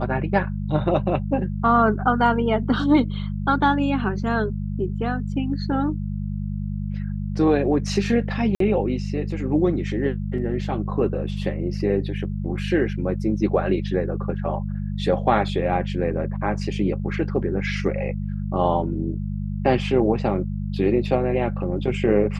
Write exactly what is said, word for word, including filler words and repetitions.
澳大利亚。哦，澳大利亚，对，澳大利亚好像比较轻松。对，我其实它也有一些，就是如果你是认真上课的，选一些就是不是什么经济管理之类的课程，学化学啊之类的，它其实也不是特别的水。嗯，但是我想决定去澳大利亚，可能就是